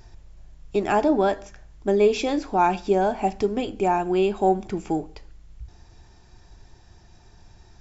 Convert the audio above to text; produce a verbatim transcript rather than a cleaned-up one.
in other words Malaysians who are here have to make their way home to vote